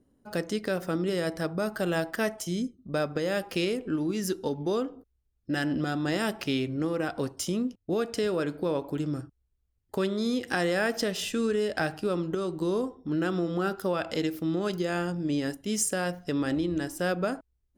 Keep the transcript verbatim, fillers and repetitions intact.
katika familia ya tabaka la kati, baba yake Louis Obol na mama yake Nora Oting wote walikuwa wakulima. Konyi aliacha shule akiwa mdogo mnamo mwaka wa elfu moja mia tisa themanini na saba